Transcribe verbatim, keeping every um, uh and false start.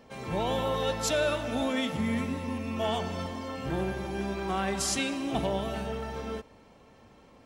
我將會遠望無涯星海。